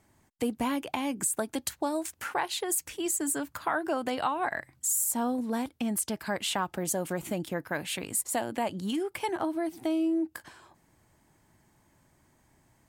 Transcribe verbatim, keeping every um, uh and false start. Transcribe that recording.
They bag eggs like the twelve precious pieces of cargo they are. So let Instacart shoppers overthink your groceries so that you can overthink